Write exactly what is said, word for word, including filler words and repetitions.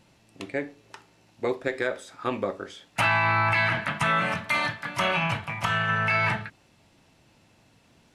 Okay, both pickups humbuckers.